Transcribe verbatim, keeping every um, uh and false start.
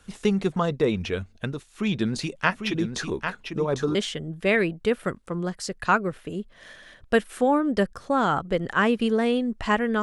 Think of my danger and the freedoms he actually freedoms took. He actually though I believe very different from lexicography, but formed a club in Ivy Lane, Paternoster